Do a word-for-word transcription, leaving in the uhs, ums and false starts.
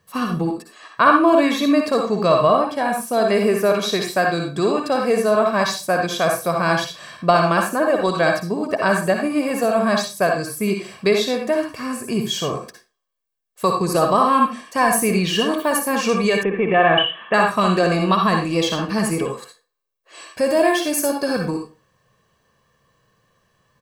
موفق بود، اما رژیم توکوگاوا که از سال هزار و ششصد و دو تا هزار و هشتصد و شصت و هشت بر مسند قدرت بود، از دهه هزار و هشتصد و سی به شدت تضعیف شد. فوکوزاوا هم تأثیری ژرف از تجربیات پدرش در خاندان محلیشان پذیرفت. پدرش حسابدار بود.